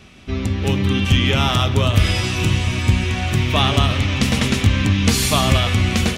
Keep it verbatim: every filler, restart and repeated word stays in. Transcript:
Outro dia a água fala, fala.